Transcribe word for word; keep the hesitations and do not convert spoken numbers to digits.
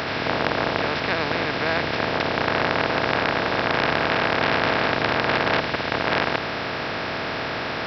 I was kind of leaning back.